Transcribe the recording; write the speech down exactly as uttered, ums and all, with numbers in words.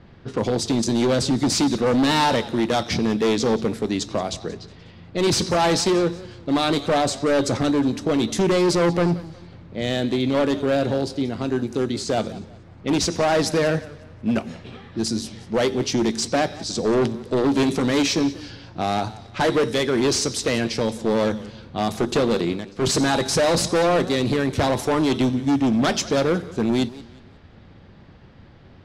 for Holsteins in the U S, you can see the dramatic reduction in days open for these crossbreds. Any surprise here? The Monty crossbred's one hundred twenty-two days open, and the Nordic Red Holstein one hundred thirty-seven. Any surprise there? No. This is right what you'd expect. This is old, old information. Uh, hybrid vigor is substantial for uh, fertility. For somatic cell score, again, here in California, do, you do much better than we